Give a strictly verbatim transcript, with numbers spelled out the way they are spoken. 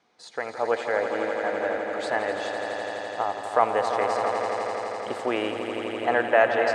string publisher I D and the percentage um, from this JSON. If we entered that JSON